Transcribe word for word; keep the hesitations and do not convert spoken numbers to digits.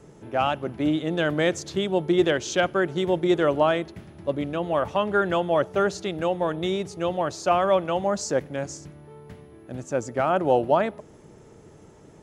God would be in their midst. He will be their shepherd. He will be their light. There'll be no more hunger, no more thirsty, no more needs, no more sorrow, no more sickness. And it says God will wipe